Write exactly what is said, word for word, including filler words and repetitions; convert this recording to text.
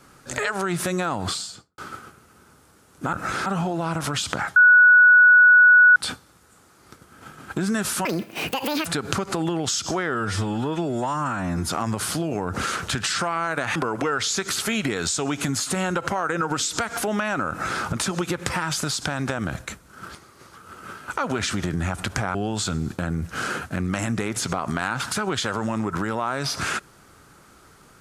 everything else. Not, not a whole lot of respect. Isn't it funny that they have to put the little squares, the little lines on the floor to try to remember where six feet is so we can stand apart in a respectful manner until we get past this pandemic? I wish we didn't have to pass rules and, and, and mandates about masks. I wish everyone would realize